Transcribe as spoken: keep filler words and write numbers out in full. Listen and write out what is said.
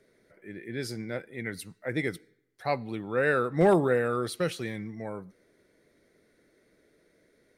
it, it isn't, you know, it's, I think it's probably rare, more rare, especially in more